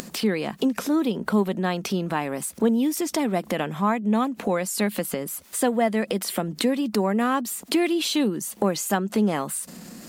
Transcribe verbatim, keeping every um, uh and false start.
bacteria, including COVID nineteen virus, when use is directed on hard, non-porous surfaces. So whether it's from dirty doorknobs, dirty shoes, or something else,